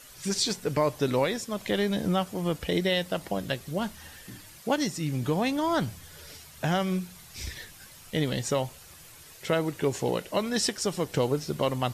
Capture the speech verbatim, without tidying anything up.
Is this just about the lawyers not getting enough of a payday at that point? Like, what? What is even going on? Um. Anyway, so try would go forward. On the sixth of October, it's about a month